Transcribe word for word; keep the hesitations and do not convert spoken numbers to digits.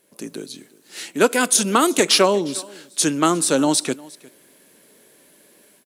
de Dieu. Et là, quand tu demandes quelque chose, tu demandes selon ce que